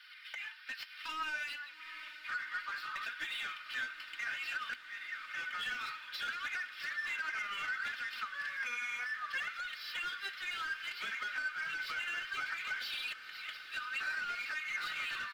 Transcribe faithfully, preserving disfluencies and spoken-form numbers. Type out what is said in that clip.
It's fine. It's a video joke. Yeah, it's just a video joke. Yeah, just like a fifteen on your nervous or something. That's what shows the three last night. But, but, but, but, but, but, but,